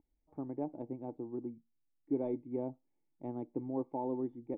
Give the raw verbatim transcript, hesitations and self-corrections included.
permadeath. I think that's a really good idea. And like the more followers you get